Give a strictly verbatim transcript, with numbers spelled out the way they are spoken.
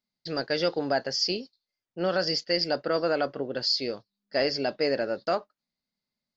l'algorisme que jo combat ací no resisteix la prova de la progressió, que és la pedra de toc